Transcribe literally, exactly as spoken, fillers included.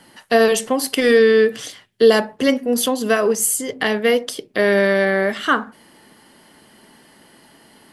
Euh, je pense que la pleine conscience va aussi avec... euh, ah,